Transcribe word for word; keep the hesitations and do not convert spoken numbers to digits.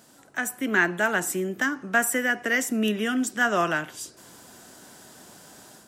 estimat de la cinta va ser de tres milions de dòlars.